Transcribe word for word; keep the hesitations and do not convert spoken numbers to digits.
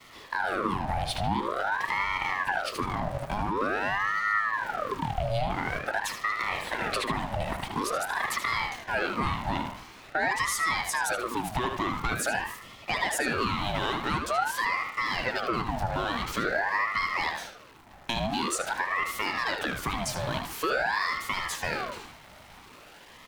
Friends for like food, friends food.